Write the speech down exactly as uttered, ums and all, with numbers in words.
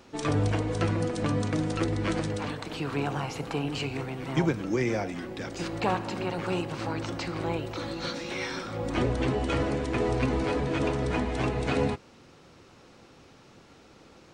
I don't think you realize the danger you're in now. You've been way out of your depth. You've got to get away before it's too late. I love you.